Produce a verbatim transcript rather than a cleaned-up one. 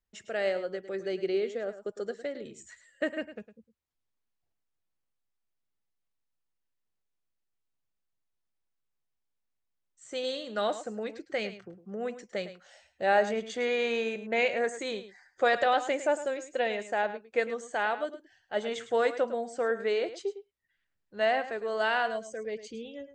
Pra ela depois da igreja, ela ficou toda feliz. Sim, nossa, muito tempo, muito tempo. A gente, né, assim, foi até uma sensação estranha, sabe? Porque no sábado a gente foi, tomou um sorvete, né? Pegou lá nosso sorvetinho.